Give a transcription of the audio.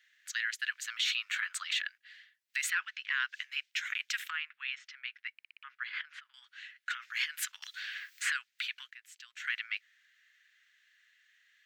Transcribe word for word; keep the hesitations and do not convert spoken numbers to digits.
Translators that it was a machine translation. They sat with the app and they tried to find ways to make the incomprehensible comprehensible, so people could still try to make